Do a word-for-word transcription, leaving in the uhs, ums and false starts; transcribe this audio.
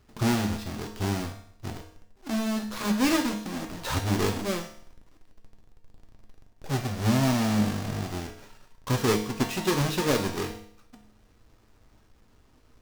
동의해 주신 거예요? 동의. 네. 음, 자비로 했습니다. 자비로? 네. 그래서 뭐냐면, 가서 그렇게 취재를 하셔가지고,